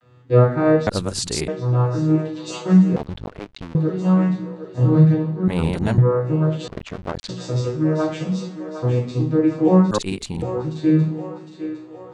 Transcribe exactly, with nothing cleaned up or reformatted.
of a state until eighteen thirty-nine. May member of the legislature by successive re-elections from eighteen thirty-four to eighteen forty-two.